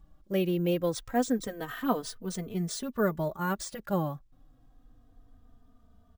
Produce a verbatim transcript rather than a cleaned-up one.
Lady Mabel's presence in the house was an insuperable obstacle.